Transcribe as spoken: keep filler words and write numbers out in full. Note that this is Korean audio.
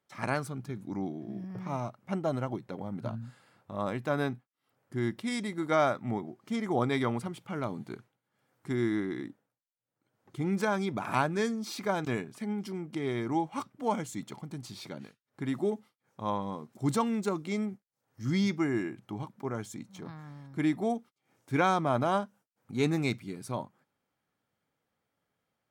잘한 선택으로 음. 파, 판단을 하고 있다고 합니다. 음. 어, 일단은 그 K리그가 뭐 K리그 일의 경우 삼십팔 라운드 그 굉장히 많은 시간을 생중계로 확보할 수 있죠. 콘텐츠 시간을. 그리고 어, 고정적인 유입을 또 확보를 할 수 있죠. 음. 그리고 드라마나 예능에 비해서